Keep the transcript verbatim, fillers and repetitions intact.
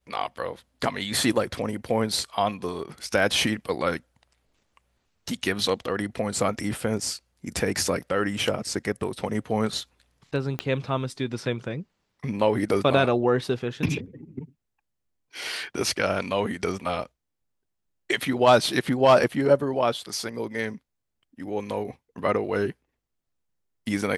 Nah, bro. I mean, you see like twenty points on the stat sheet, but like he gives up thirty points on defense. He takes like thirty shots to get those twenty points. Doesn't Cam Thomas do the same thing, No, he does but at not. a worse efficiency? This guy, no, he does not. If you watch, if you watch, if you ever watched a single game, you will know right away. He's an